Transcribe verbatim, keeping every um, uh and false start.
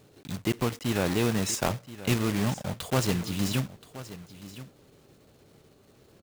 Deportiva Leonesa, évoluant en troisième division.